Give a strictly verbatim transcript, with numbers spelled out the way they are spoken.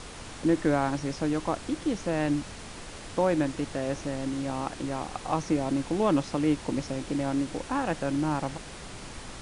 nykyään siis on joka ikiseen toimenpiteeseen ja, ja asiaan niin kuin luonnossa liikkumiseenkin, niin on niin kuin ääretön määrä